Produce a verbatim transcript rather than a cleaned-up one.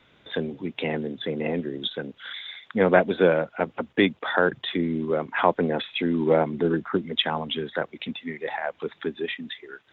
and weekend in Saint Andrews. And, you know, that was a, a, a big part to um, helping us through um, the recruitment challenges that we continue to have with physicians here.